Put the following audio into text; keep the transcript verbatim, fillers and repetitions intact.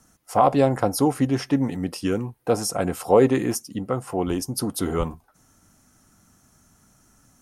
Fabian kann so viele Stimmen imitieren, dass es eine Freude ist, ihm beim Vorlesen zuzuhören.